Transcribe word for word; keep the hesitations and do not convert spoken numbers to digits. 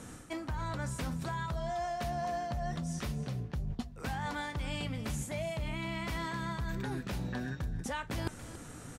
And buy myself flowers, write my name in the sand, talk to